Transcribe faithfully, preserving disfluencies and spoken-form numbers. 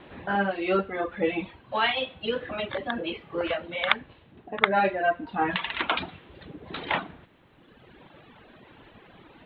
Uh, you look real pretty. Why you coming to Sunday school, young man? I forgot I got up in time.